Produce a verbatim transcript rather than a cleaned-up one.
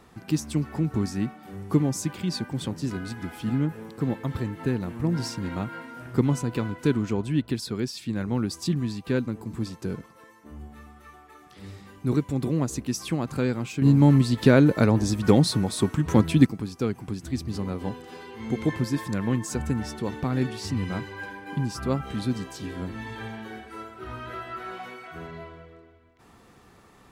Question composée. Comment s'écrit, se conscientise la musique de film ? Comment imprègne-t-elle un plan de cinéma ? Comment s'incarne-t-elle aujourd'hui et quel serait finalement le style musical d'un compositeur ? Nous répondrons à ces questions à travers un cheminement musical allant des évidences aux morceaux plus pointus des compositeurs et compositrices mis en avant, pour proposer finalement une certaine histoire parallèle du cinéma, une histoire plus auditive.